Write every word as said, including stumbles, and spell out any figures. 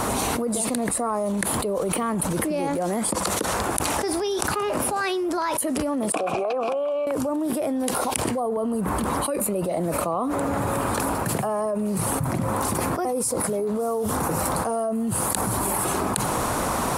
We're just yeah. going to try and do what we can, to be completely yeah. honest. Because we can't find, like... To be honest with you, we're, when we get in the car... Well, when we hopefully get in the car... Um, basically, we'll... Um,